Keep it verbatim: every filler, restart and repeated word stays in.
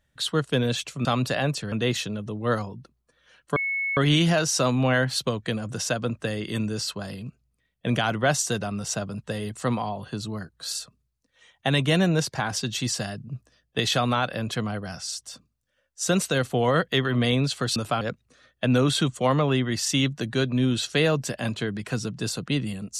were finished from them to enter the foundation of the world. For, for he has somewhere spoken of the seventh day in this way, and God rested on the seventh day from all his works. And again in this passage he said, they shall not enter my rest. Since therefore it remains for some the foundation, and those who formerly received the good news failed to enter because of disobedience,